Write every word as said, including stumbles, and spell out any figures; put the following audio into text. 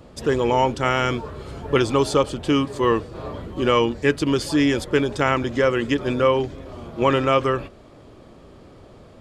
Staying a long time, but it's no substitute for, you know, intimacy and spending time together and getting to know one another.